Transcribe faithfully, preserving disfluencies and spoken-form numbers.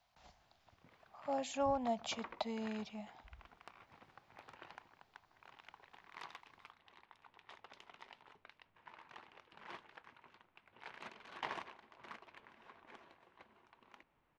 хожу на четыре.